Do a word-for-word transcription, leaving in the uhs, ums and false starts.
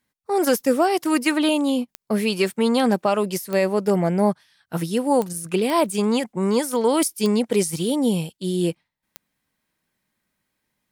Он застывает в удивлении, увидев меня на пороге своего дома, но в его взгляде нет ни злости, ни презрения, и...